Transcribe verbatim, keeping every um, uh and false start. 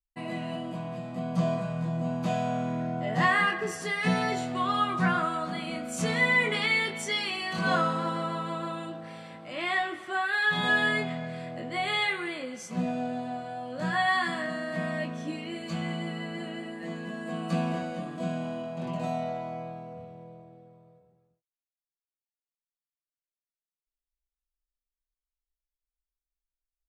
I could search for all eternity long and find there is none like you.